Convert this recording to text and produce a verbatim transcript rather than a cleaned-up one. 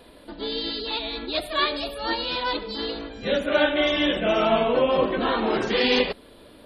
Не срами свои одни, не срами, да окна мужик.